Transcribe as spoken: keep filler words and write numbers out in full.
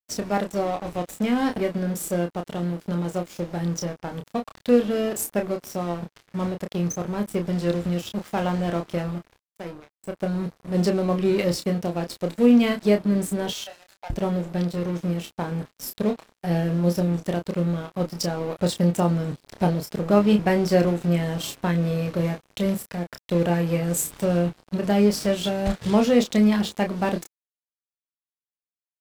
się bardzo owocnie. Jednym z patronów na Mazowszu będzie pan Kok, który z tego, co mamy takie informacje, będzie również uchwalany rokiem w Sejmie. Zatem będziemy mogli świętować podwójnie. Jednym z naszych patronów będzie również pan Strug. Muzeum Literatury ma oddział poświęcony panu Strugowi. Będzie również pani Gojarczyńska, która jest, wydaje się, że może jeszcze nie aż tak bardzo